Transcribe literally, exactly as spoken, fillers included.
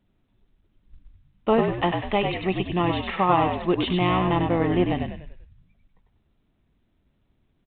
Both are state-recognized tribes which now number eleven.